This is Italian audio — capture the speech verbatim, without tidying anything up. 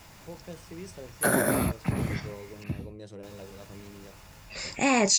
podcast di vista perché io con, con mia sorella, con la famiglia. Eh,